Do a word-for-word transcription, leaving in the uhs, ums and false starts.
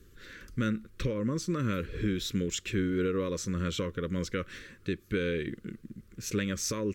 Men tar man såna här husmorskurer och alla såna här saker att man ska typ eh, slänga salt